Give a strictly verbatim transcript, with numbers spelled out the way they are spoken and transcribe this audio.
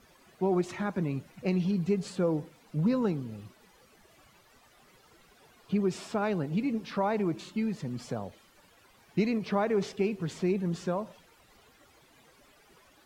what was happening, and he did so willingly. He was silent. He didn't try to excuse himself. He didn't try to escape or save himself.